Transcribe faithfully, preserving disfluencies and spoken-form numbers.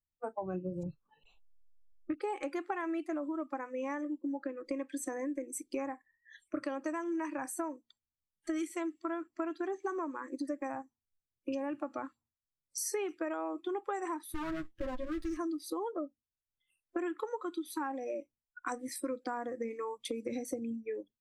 No, con el bebé. Es que, es que para mí, te lo juro, para mí es algo como que no tiene precedente ni siquiera, porque no te dan una razón. Te dicen, pero, pero tú eres la mamá y tú te quedas, y él es el papá. Sí, pero tú no puedes dejar solo, pero yo no lo estoy dejando solo. Pero ¿cómo que tú sales a disfrutar de noche y dejas ese niño